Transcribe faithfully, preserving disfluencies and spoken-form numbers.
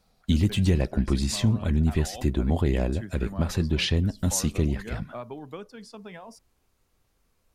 Il étudia la composition à l'Université de Montréal avec Marcel Deschênes ainsi qu'à l'I R C A M.